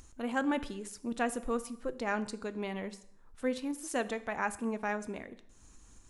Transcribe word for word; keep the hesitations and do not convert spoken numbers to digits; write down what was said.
But I held my peace, which I suppose he put down to good manners, for he changed the subject by asking if I was married.